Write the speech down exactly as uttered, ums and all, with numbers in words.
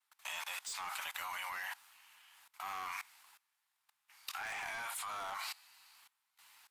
and it's not going to go anywhere. Um, I have uh,